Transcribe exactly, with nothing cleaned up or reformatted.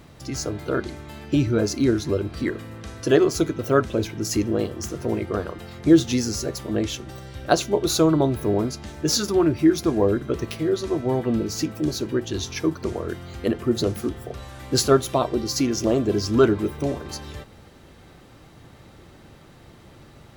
Some thirty. He who has ears, let him hear. Today let's look at the third place where the seed lands, the thorny ground. Here's Jesus' explanation. As for what was sown among thorns, this is the one who hears the word, but the cares of the world and the deceitfulness of riches choke the word, and it proves unfruitful. This third spot where the seed is landed is littered with thorns.